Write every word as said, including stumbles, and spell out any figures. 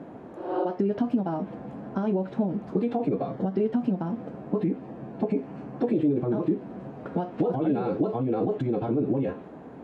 Uh, what do you talking about? I walked home. What are you talking about? What do you talking about? What do you? talking? talking 중인데 방금 what do you? What? What are you now? What are you now? What do you now? 발음은 what이야.